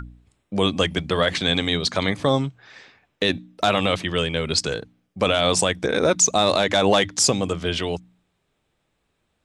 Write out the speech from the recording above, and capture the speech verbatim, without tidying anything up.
what like the direction enemy was coming from, it I don't know if he really noticed it, but I was like, that's I like I liked some of the visual